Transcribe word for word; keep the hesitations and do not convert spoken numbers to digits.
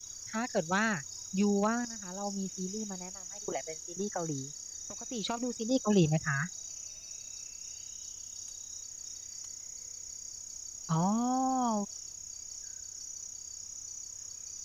ถ้าเกิดว่ายูว่างนะคะเรามีซีรีส์มาแนะนำให้ดูแหละเป็นซีรีส์เกาหลีปกติชอบดูซีรีส์เกาหลีไหมคะอ๋อ